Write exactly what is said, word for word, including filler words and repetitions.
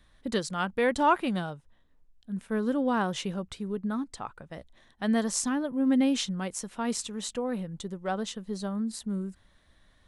It does not bear talking of." And for a little while she hoped he would not talk of it, and that a silent rumination might suffice to restore him to the relish of his own smooth